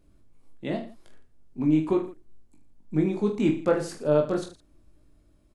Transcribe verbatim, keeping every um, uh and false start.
Ya, mengikut mengikuti pers, uh, pers